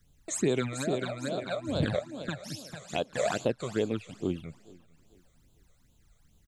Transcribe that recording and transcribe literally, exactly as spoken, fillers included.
Cera, não é? Não é, não é. Até, até tu vendo os, os